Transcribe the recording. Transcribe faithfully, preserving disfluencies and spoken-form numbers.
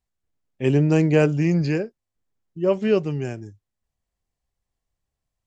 Elimden geldiğince yapıyordum yani.